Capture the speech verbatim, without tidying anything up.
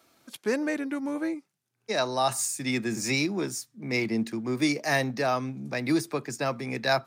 It's been made into a movie? Yeah, Lost City of the Z was made into a movie, and um, my newest book is now being adapted